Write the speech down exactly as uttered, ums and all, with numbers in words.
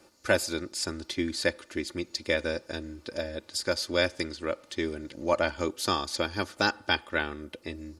presidents and the two secretaries meet together and uh, discuss where things are up to and what our hopes are. So I have that background in